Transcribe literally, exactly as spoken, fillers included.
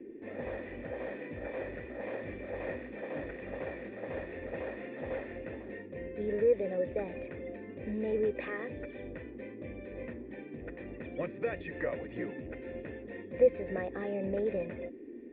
We live in Ozette. May we pass? What's that you got with you? This is my Iron Maiden.